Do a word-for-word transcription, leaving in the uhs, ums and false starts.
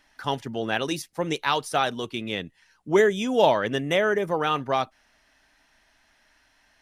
comfortable in that, at least from the outside looking in. Where you are in the narrative around Brock